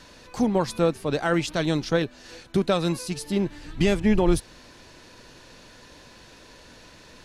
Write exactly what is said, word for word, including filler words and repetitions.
Coolmore Stud for the Irish Stallion Trail two thousand sixteen. Bienvenue dans le